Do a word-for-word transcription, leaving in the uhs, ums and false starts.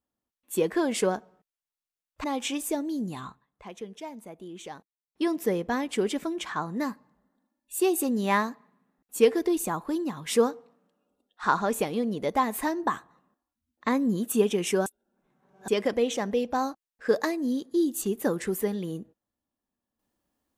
杰克说，那只笑蜜鸟，它正站在地上，用嘴巴啄着蜂巢呢。谢谢你啊，杰克对小灰鸟说，好好享用你的大餐吧。安妮接着说，杰克背上背包，和安妮一起走出森林。